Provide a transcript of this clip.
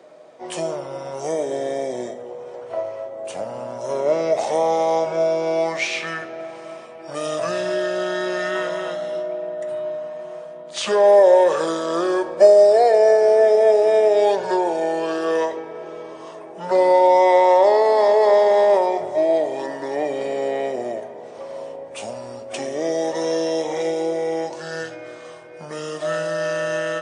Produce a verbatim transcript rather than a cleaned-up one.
तुम हो तुम हो खामोशी मेरी, चाहे बोलो या ना बोलो, तुम तो